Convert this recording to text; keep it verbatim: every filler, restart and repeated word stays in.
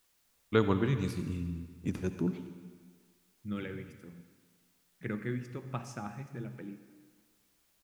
Lo de Wolverine y, y Deadpool. No la he visto. Creo que he visto pasajes de la película.